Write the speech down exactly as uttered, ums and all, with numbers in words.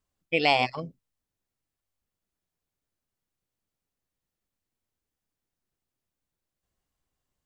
ไปแล้ว